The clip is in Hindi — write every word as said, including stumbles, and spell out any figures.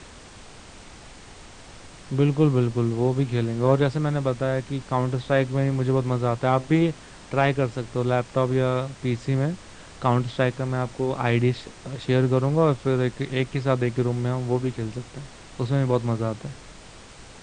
बिल्कुल बिल्कुल, वो भी खेलेंगे। और जैसे मैंने बताया कि काउंटर स्ट्राइक में ही मुझे बहुत मजा आता है, आप भी ट्राई कर सकते हो लैपटॉप या पीसी में। काउंटर स्ट्राइक का मैं आपको आईडी शेयर करूंगा, और फिर एक एक के साथ एक ही रूम में हम वो भी खेल सकते हैं, उसमें भी बहुत मजा आता है।